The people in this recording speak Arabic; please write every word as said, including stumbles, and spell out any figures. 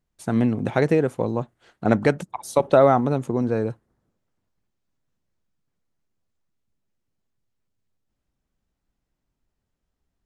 احسن منه، دي حاجه تقرف والله. انا بجد اتعصبت قوي عامه في جون زي ده.